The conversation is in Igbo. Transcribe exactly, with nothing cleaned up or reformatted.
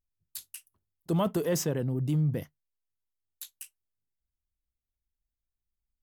tomato esere n'ụdị mbe.